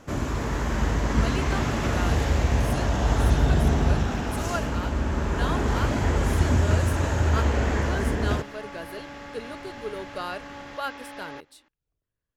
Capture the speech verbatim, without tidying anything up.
گزل تہٕ لُکہٕ گلوکار پٲکِستانٕچ۔